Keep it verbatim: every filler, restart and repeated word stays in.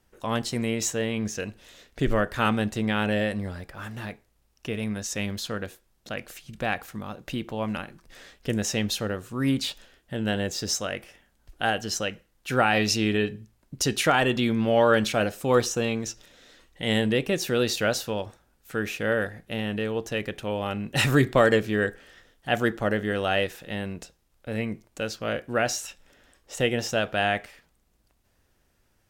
launching these things and people are commenting on it and you're like, oh, I'm not getting the same sort of like feedback from other people. I'm not getting the same sort of reach. And then it's just like, that just like drives you to, to try to do more and try to force things. And it gets really stressful for sure. And it will take a toll on every part of your, every part of your life. And I think that's why rest is taking a step back,